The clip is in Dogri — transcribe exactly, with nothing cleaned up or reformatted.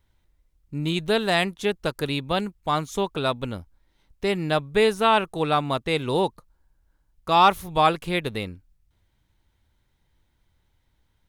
नीदरलैंड च तकरीबन पंज सौ क्लब न ते नब्बै ज्हार कोला मते लोक कार्फ़बाल खेढदे न।